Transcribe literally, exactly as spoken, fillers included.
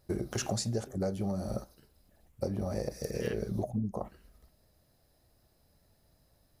que, que je considère que l'avion euh, l'avion est, est beaucoup mieux, quoi.